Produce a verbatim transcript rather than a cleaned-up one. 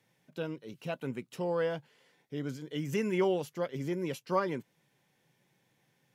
He captained Victoria. He was he's in the all he's in the Australian